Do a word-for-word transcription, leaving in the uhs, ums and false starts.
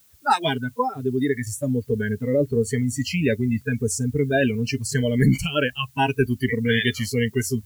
Ma guarda, qua devo dire che si sta molto bene. Tra l'altro siamo in Sicilia, quindi il tempo è sempre bello, non ci possiamo lamentare, a parte tutti i problemi che ci sono in questo